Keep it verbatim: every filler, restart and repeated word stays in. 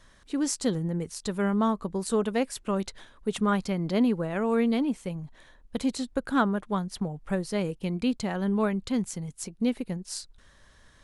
She was still in the midst of a remarkable sort of exploit, which might end anywhere or in anything, but it had become at once more prosaic in detail and more intense in its significance.